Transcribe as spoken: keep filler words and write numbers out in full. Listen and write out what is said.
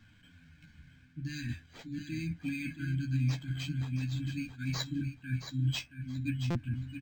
There, Forte played under the instruction of legendary Iceman Tax coach Robert Newton.